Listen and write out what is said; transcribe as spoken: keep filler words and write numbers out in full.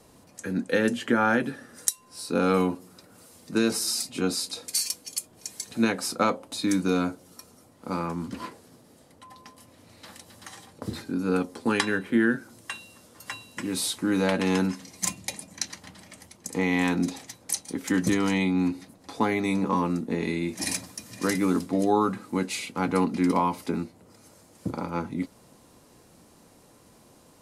an edge guide. So this just connects up to the um, to the planer here. You just screw that in, and if you're doing planing on a regular board, which I don't do often, uh, you